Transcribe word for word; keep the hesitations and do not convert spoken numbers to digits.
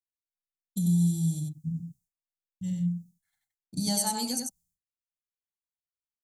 E, é. E as amigas